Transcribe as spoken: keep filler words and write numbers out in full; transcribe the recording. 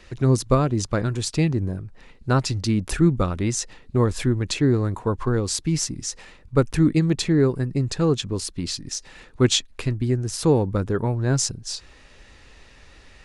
It knows bodies by understanding them, not indeed through bodies, nor through material and corporeal species, but through immaterial and intelligible species, which can be in the soul by their own essence.